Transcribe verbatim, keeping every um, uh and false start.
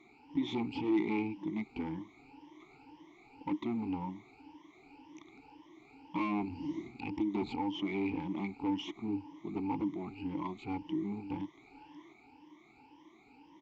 Nous sommes sur un connecteur or terminal. Um, I think that's also a, an anchor screw for the motherboard here. I also have to remove that.